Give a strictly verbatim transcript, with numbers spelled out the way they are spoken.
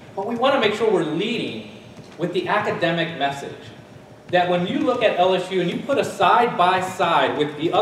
But we want to make sure we're leading with the academic message. That when you look at L S U and you put a side by side with the other